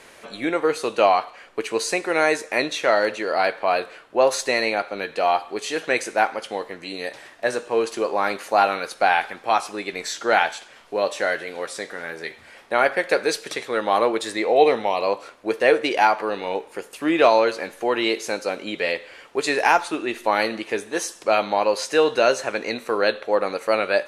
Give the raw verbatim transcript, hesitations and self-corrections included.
universal dock, which will synchronize and charge your iPod while standing up on a dock, which just makes it that much more convenient as opposed to it lying flat on its back and possibly getting scratched while charging or synchronizing. Now I picked up this particular model, which is the older model, without the Apple remote for three dollars and forty-eight cents on eBay, which is absolutely fine because this uh, model still does have an infrared port on the front of it,